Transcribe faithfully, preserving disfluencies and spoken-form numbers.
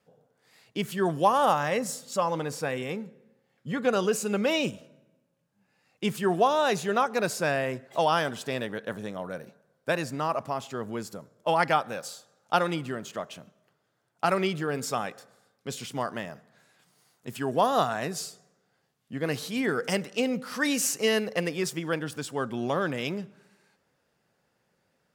If you're wise, Solomon is saying, you're going to listen to me. If you're wise, you're not going to say, oh, I understand everything already. That is not a posture of wisdom. Oh, I got this. I don't need your instruction. I don't need your insight, Mister Smart Man. If you're wise, you're going to hear and increase in, and the E S V renders this word learning.